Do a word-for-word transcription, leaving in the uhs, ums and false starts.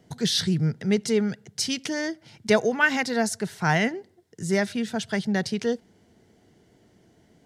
geschrieben mit dem Titel Der Oma hätte das gefallen. Sehr vielversprechender Titel.